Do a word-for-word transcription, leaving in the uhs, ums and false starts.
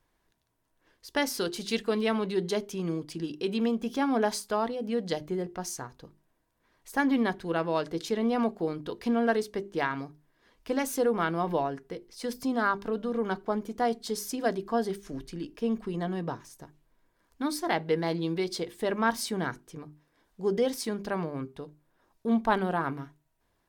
Spesso ci circondiamo di oggetti inutili e dimentichiamo la storia di oggetti del passato. Stando in natura a volte ci rendiamo conto che non la rispettiamo, che l'essere umano a volte si ostina a produrre una quantità eccessiva di cose futili che inquinano e basta. Non sarebbe meglio invece fermarsi un attimo, godersi un tramonto, un panorama,